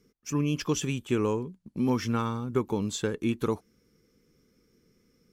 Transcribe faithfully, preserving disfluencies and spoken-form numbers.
sluníčko svítilo, možná dokonce i trochu